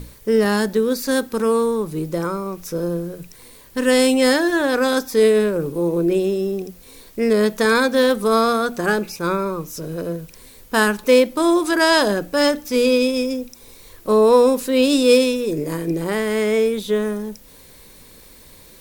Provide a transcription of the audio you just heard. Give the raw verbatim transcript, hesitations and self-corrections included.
La douce Providence régnera sur vos nids le temps de votre absence. Partez, pauvres petits, oh, fuyez la neige.